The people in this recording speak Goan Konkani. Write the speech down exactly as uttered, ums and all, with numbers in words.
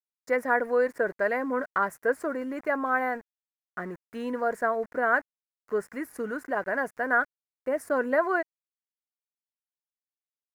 तें झाड वयर सरतलें म्हूण आस्तच सोडिल्ली त्या माळ्यान, आनी तीन वर्सां उपरांत कसलीच सुलूस लागनासतना तें सरलें वयर.